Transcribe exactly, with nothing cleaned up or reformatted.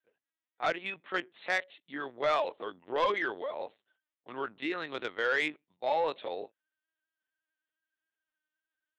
How do you protect your wealth or grow your wealth when we're dealing with a very volatile